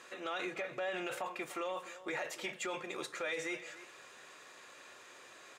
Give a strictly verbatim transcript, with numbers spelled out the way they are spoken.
At night you get burning the fucking floor. We had to keep jumping, it was crazy.